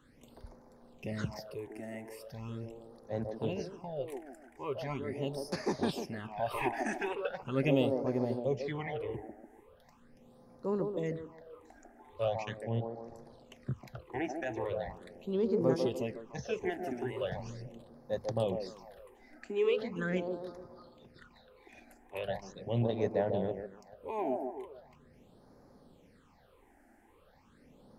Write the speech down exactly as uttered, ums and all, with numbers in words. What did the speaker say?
Gangster, gangster. And what is it called? Whoa, Joe, your hips snap off. Look at me, look at me. Oh, see what are you doing? Going to bed. Oh, checkpoint. How many spins are there? Can you make it night? Oh, it's like, this is meant to three players. At the most. Can you make it night? When they get down here. Oh.